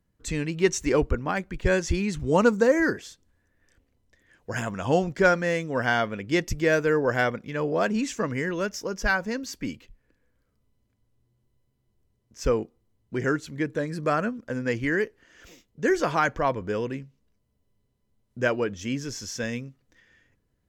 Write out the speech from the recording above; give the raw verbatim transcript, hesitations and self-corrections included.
He gets the open mic because he's one of theirs. We're having a homecoming. We're having a get together. We're having, you know what? He's from here. Let's let's have him speak. So we heard some good things about him, and then they hear it. There's a high probability that what Jesus is saying